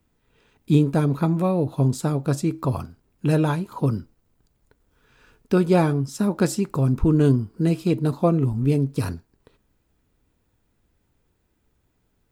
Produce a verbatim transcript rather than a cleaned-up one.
อิงตามคำเว้าของชาวกสิกรและหลายคนตัวอย่างชาวกสิกรผู้หนึ่งในเขตนครหลวงเวียงจันทน์